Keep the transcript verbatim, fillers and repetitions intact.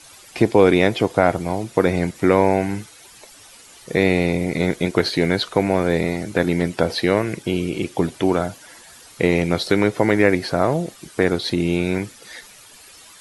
que podrían chocar, ¿no? Por ejemplo, eh, en, en cuestiones como de, de alimentación y, y cultura. Eh, no estoy muy familiarizado, pero sí